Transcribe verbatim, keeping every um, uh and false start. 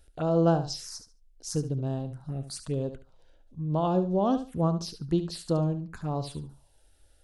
"Alas," said the man, half scared, "my wife wants a big stone castle."